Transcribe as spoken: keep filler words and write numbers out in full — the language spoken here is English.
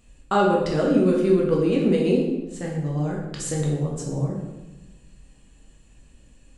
"I would tell you if you would believe me," sang the lark, descending once more.